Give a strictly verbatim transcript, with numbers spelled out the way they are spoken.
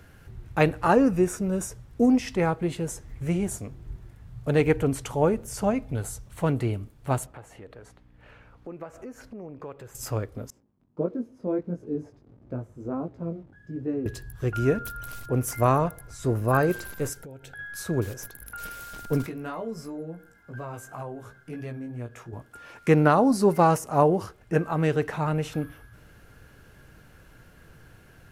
Ein allwissendes, unsterbliches Wesen. Und er gibt uns treu Zeugnis von dem, was passiert ist. Und was ist nun Gottes Zeugnis? Gottes Zeugnis ist, dass Satan die Welt regiert, und zwar soweit es Gott zulässt. Und genauso war es auch in der Miniatur. Genauso war es auch im amerikanischen